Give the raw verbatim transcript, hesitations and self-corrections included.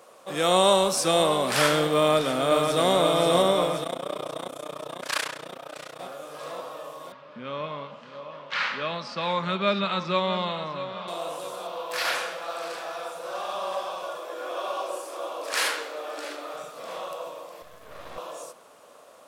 Ya sahibel azam, Ya Ya sahibel azam,